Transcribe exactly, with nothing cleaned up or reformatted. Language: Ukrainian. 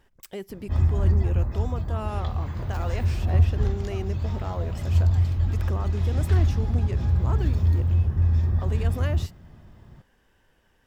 Я собі купила Нір Автомата, але я ще, ще на неї не пограла, я все ще відкладую. Я не знаю, чому я відкладую її, але я, знаєш,